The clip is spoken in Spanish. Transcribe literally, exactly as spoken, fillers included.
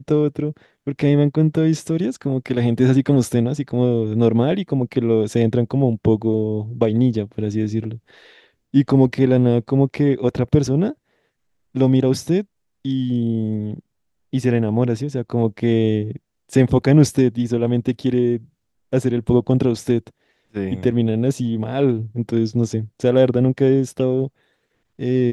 todo otro, porque a mí me han contado historias como que la gente es así como usted, ¿no? Así como normal y como que lo, se entran como un poco vainilla, por así decirlo. Y como que de la nada, como que otra persona lo mira a usted y, y se le enamora, ¿sí? O sea, como que se enfoca en usted y solamente quiere hacer el poco contra usted y Sí. terminan así mal. Entonces, no sé. O sea, la verdad nunca he estado